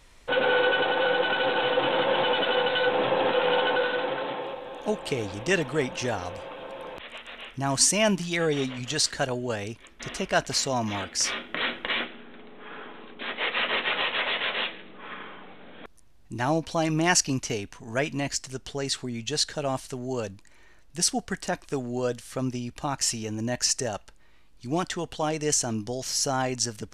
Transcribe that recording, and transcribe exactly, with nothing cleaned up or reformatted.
Okay, you did a great job. Now sand the area you just cut away to take out the saw marks. Now apply masking tape right next to the place where you just cut off the wood. This will protect the wood from the epoxy in the next step. You want to apply this on both sides of the